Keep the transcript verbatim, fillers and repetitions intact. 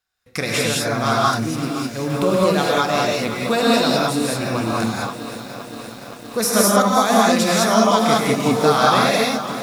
crescere avanti e un togliere a parere, quella è la musica di qualità. Questa roba qua invece è una roba che ti può dare